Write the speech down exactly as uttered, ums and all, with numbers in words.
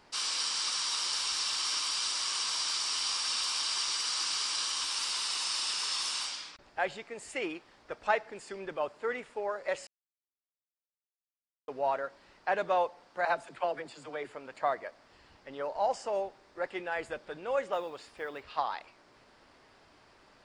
As you can see, the pipe consumed about thirty-four S of water at about perhaps twelve inches away from the target. And you'll also recognize that the noise level was fairly high.